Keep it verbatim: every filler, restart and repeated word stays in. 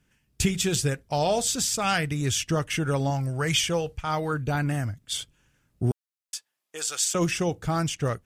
teaches that all society is structured along racial power dynamics. Race is a social construct